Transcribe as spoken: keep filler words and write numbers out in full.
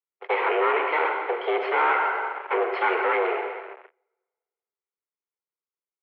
the harmonica, the guitar, and the tambourine.